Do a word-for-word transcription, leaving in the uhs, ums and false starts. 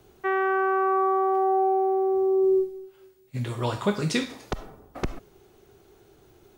You can do it really quickly too.